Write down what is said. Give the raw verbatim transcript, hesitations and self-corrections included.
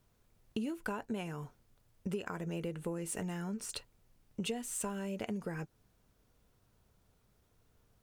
"You've got mail," the automated voice announced. Jess sighed and grabbed